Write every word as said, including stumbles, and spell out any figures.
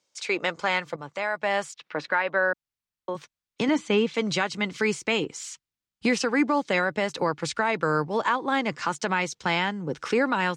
treatment plan from a therapist, prescriber, in a safe and judgment-free space. Your Cerebral therapist or prescriber will outline a customized plan with clear milestones